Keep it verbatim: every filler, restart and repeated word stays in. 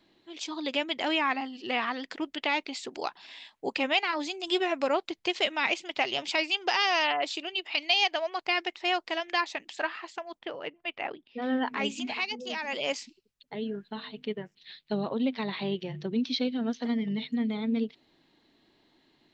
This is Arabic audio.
نعمل شغل جامد قوي على ال... على الكروت بتاعة السبوع. وكمان عاوزين نجيب عبارات تتفق مع اسم تالية، مش عايزين بقى شيلوني بحنية ده ماما تعبت فيا والكلام ده، عشان بصراحة حاسة موت وقدمت قوي. لا لا لا، عايزين عايزين حاجة تليق حاجة. على الاسم. ايوه صح كده. طب هقول لك على حاجه، طب انت شايفه مثلا ان احنا نعمل